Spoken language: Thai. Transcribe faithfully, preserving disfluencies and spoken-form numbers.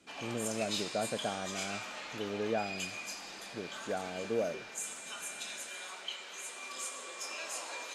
นี่มีรางวัลหยุดราชการนะดูหรือยังหยุดยาวด้วย